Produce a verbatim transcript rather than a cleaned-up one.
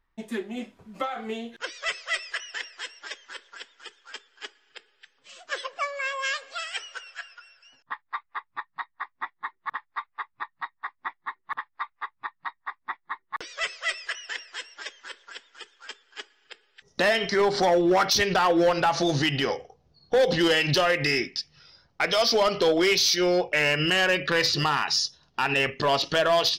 tèmi bá mi. Thank you for watching that wonderful video. Hope you enjoyed it. I just want to wish you a Merry Christmas and a prosperous